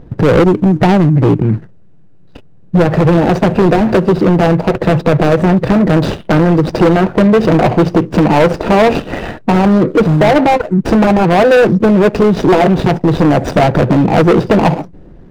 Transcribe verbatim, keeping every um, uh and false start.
für in deinem Leben. Ja, Karina, erstmal vielen Dank, dass ich in deinem Podcast dabei sein kann. Ganz spannendes Thema, finde ich, und auch wichtig zum Austausch. Ähm, ich selber zu meiner Rolle bin wirklich leidenschaftliche Netzwerkerin. Also ich bin auch